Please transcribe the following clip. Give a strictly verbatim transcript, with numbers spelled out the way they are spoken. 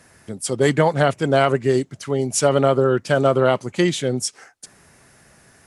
And so they don't have to navigate between seven other or ten other applications